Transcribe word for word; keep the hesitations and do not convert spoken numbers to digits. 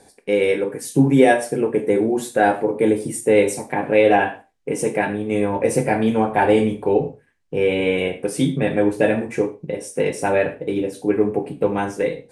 eh, lo que estudias, qué es lo que te gusta, por qué elegiste esa carrera, ese camino, ese camino académico. Eh, pues sí, me, me gustaría mucho este, saber y descubrir un poquito más de,